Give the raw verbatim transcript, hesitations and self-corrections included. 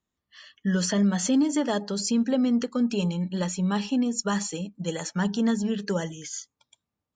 Los almacenes de datos simplemente contienen las imágenes base de las máquinas virtuales.